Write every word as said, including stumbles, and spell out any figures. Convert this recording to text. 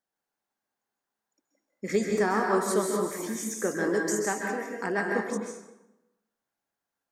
Rita ressent son fils comme un obstacle à l'accompli.